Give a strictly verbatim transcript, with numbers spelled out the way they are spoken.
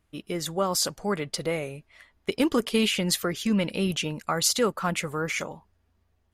is well supported today, the implications for human aging are still controversial.